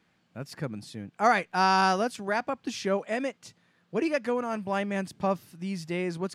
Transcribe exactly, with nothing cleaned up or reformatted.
That's coming soon. All right, uh, let's wrap up the show. Emmett, what do you got going on Blind Man's Puff these days? What's